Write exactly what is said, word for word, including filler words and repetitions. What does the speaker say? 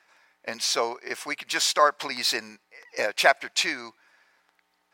And so if we could just start, please, in uh, chapter two,